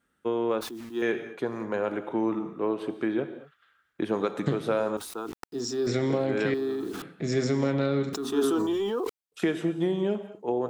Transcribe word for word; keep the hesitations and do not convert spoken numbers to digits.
así eh, que me vale cool lo cepilla y son gaticos sanos, tal. Y si es un man Eh, que, y si es un man adulto, si es un pero niño, si es un niño o